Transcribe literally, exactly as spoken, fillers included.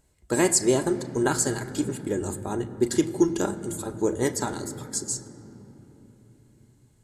Bereits während und nach seiner aktiven Spielerlaufbahn betrieb Gunter in Frankfurt eine Zahnarztpraxis.